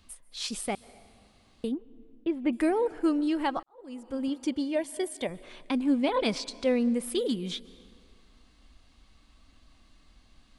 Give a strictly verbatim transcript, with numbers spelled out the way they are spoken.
She said, "Is the girl whom you have always believed to be your sister, and who vanished during the siege."